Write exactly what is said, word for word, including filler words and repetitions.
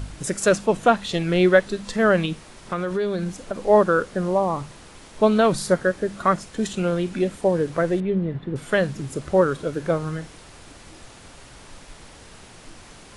A successful faction may erect a tyranny on the ruins of order and law, while no succor could constitutionally be afforded by the Union to the friends and supporters of the government.